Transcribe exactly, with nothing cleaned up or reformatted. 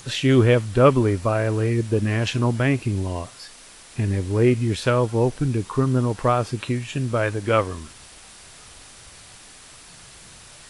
you have doubly violated the national banking laws and have laid yourself open to criminal prosecution by the government.